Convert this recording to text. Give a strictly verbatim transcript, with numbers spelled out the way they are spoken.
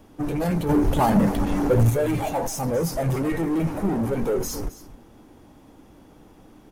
Continental climate, with very hot summers and relatively cool winters.